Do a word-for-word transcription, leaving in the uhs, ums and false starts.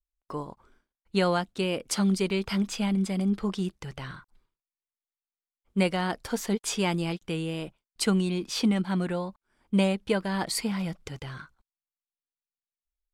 받고 여호와께 정죄를 당치 않은 자는 복이 있도다. 내가 토설치 아니할 때에 종일 신음함으로 내 뼈가 쇠하였도다.